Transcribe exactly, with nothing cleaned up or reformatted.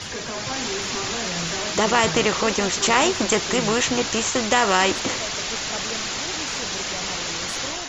Давай переходим в чай, где ты будешь мне писать давай.